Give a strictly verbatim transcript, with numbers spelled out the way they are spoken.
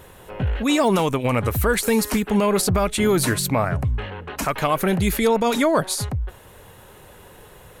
We all know that one of the first things people notice about you is your smile. How confident do you feel about yours?